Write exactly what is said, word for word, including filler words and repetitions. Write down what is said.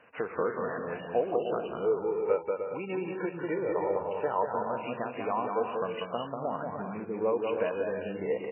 Her first mission was always on the move, but, but we knew he couldn't do it all himself unless he got the offers from someone who knew the ropes better than he did.